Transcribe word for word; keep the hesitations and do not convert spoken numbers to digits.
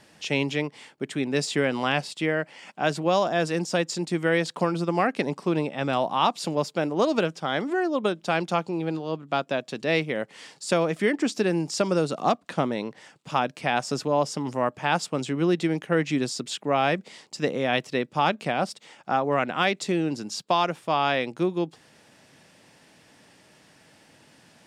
changing between this year and last year, as well as insights into various corners of the market, including M L ops. And we'll spend a little bit of time, very little bit of time, talking even a little bit about that today here. So if you're interested in some of those upcoming podcasts, as well as some of our past ones, we really do encourage you to subscribe to the A I Today podcast. Uh, we're on iTunes and Spotify and Google